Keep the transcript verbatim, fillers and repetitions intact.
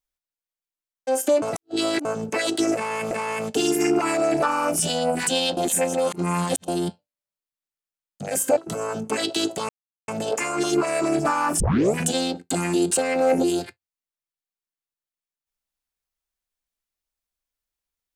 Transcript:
eternally.